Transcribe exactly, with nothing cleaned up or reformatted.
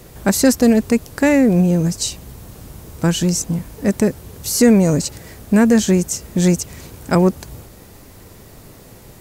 А все остальное такая мелочь по жизни. Это все мелочь. Надо жить, жить. А вот